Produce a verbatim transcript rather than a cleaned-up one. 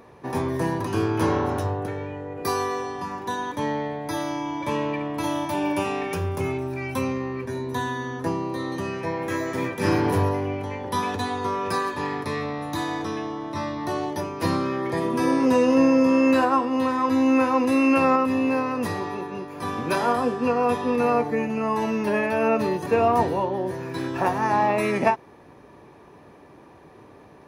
Knock, knocking on heaven's door. Hi, hi.